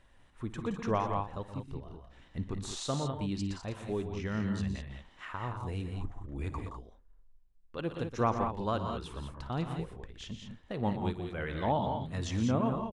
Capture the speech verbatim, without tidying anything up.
If we took a drop of healthy blood and put some of these typhoid germs in it, how they would wiggle. But if the drop of blood was from a typhoid patient, they won't wiggle very long, as you know.